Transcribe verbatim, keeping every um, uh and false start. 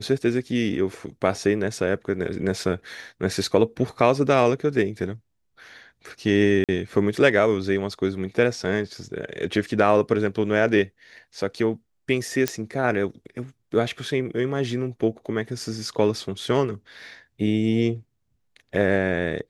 Com certeza que eu fu- passei nessa época, né, nessa, nessa escola por causa da aula que eu dei, entendeu? Porque foi muito legal, eu usei umas coisas muito interessantes. né? Eu tive que dar aula, por exemplo, no E A D. Só que eu pensei assim, cara, eu, eu, eu acho que eu, sei- eu imagino um pouco como é que essas escolas funcionam. E